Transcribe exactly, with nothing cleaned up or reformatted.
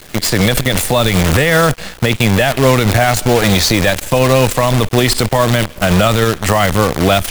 Significant flooding there, making that road impassable, and you see that photo from the police department. Another driver left